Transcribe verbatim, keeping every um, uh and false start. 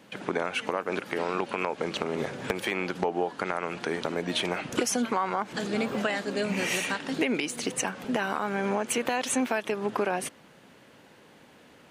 început de an școlar pentru că e un lucru nou pentru mine, fiind boboc în anul întâi la medicină. Eu sunt mama. Ați venit cu băiatul de unde? De departe? Din Bistrița. Da, am emoții, dar sunt foarte bucuroasă.